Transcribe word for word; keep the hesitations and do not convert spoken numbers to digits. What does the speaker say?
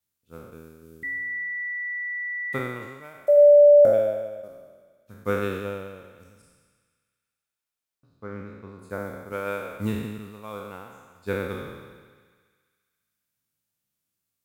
swoimi pozycjami, które nie zrealizowały nas, gdzie